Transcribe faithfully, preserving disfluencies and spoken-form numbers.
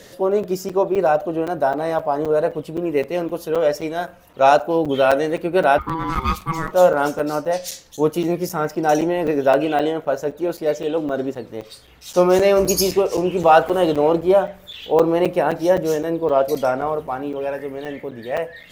नहीं किसी को भी रात को जो है ना दाना या पानी वगैरह कुछ भी नहीं देते, उनको सिर्फ ऐसे ही ना रात को गुजार देते, क्योंकि रात को और आराम करना होता है। वो चीज़ इनकी सांस की नाली में, ग़िज़ा की नाली में फंस सकती है, उसकी वजह से ये लोग मर भी सकते हैं। तो मैंने उनकी चीज़ को, उनकी बात को ना इग्नोर किया और मैंने क्या किया, जो है ना इनको रात को दाना और पानी वगैरह जो मैंने इनको दिया है